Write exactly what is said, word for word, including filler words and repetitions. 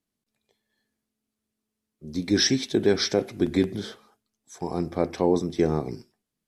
Die Geschichte der Stadt beginnt vor ein paar tausend Jahren.